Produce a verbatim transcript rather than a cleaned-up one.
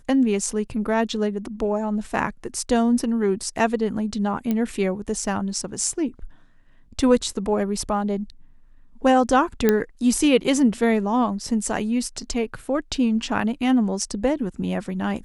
enviously congratulated the boy on the fact that stones and roots evidently did not interfere with the soundness of his sleep. To which the boy responded, "Well, doctor, you see it isn't very long since I used to take fourteen china animals to bed with me every night.